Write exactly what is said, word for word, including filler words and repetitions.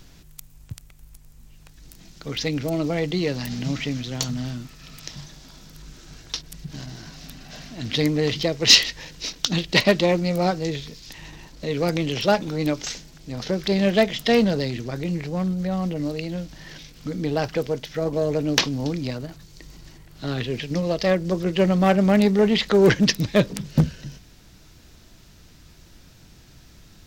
Of course, things weren't very dear then, you know, seems they are now. Uh, and seeing this chap was telling me about these, these wagons of slack going up, you know, fifteen or sixteen of these wagons, one beyond another, you know, with me left up at the Frog Hall and come home together. I said, no, that old bugger's done a mad of money bloody score into me.